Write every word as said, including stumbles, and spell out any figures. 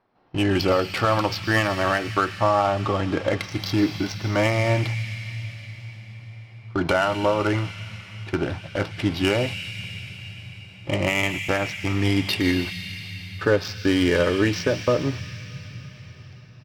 Here's our terminal screen on the Raspberry Pi. I'm going to execute this command for downloading to the F P G A, and it's asking me to press the uh, reset button.